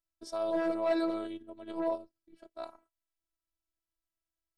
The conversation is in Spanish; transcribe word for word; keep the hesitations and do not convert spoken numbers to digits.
pesado, pero algo y lo manejo y ya está.